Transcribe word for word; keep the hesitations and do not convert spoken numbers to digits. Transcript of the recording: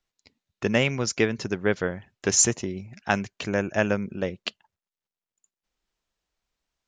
The name was given to the river, the city, and Cle Elum Lake.